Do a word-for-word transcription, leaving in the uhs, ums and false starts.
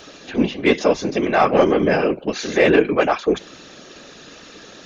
Für mich im Wirtshaus sind Seminarräume, mehrere große Säle, Übernachtungs